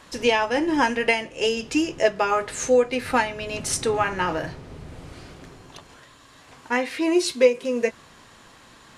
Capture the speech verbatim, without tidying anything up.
to the oven, one hundred eighty, about forty-five minutes to one hour. I finished baking the